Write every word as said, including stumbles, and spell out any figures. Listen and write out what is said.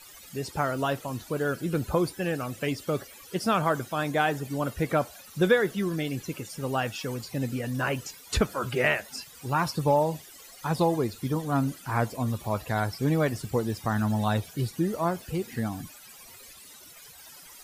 This Pirate Life on Twitter. We've been posting it on Facebook. It's not hard to find, guys. If you want to pick up the very few remaining tickets to the live show, it's going to be a night to forget. Last of all, as always, we don't run ads on the podcast. The only way to support This Paranormal Life is through our Patreon.